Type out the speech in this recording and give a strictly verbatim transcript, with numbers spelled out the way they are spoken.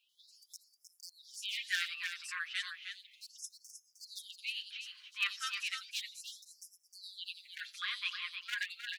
The Associated Press. Landing landing